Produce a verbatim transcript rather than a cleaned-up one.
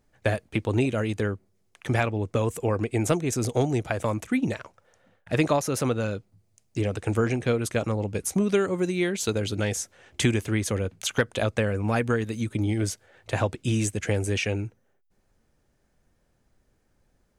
that people need are either compatible with both, or in some cases only Python three now. I think also some of the, you know, the conversion code has gotten a little bit smoother over the years. So there's a nice two to three sort of script out there in the library that you can use to help ease the transition.